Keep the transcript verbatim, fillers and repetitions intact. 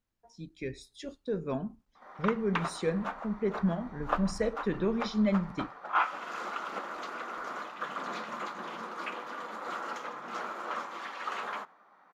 Sturtevant révolutionne complètement le concept d'originalité.